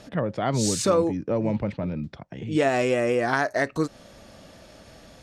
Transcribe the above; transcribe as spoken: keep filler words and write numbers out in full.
character. I haven't watched so, One, Piece, uh, One Punch Man in time. Yeah, yeah, yeah. Because